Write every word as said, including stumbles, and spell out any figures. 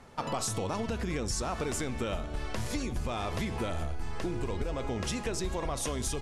A Pastoral da Criança apresenta Viva a Vida, um programa com dicas e informações sobre